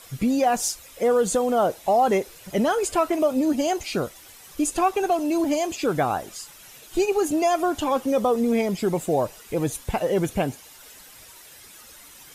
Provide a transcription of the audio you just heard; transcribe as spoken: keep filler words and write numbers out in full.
B S Arizona audit, and now he's talking about New Hampshire. He's talking about New Hampshire, guys. He was never talking about New Hampshire before. It was it was Pence.